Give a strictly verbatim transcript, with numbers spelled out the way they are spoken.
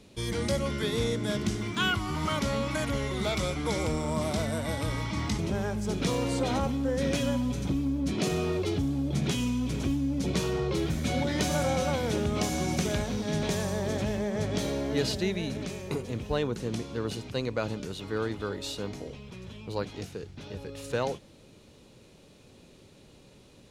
Little baby, I'm a little lover boy. That's a close up, baby. Yeah, Stevie, in playing with him, there was a thing about him that was very, very simple. It was like if it if it felt